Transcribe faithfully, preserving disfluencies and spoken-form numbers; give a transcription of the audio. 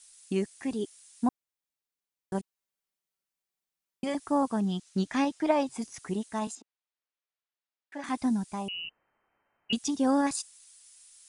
ゆっくり、も交互ににかいくらいずつ繰り返し、ハトの体、一両足、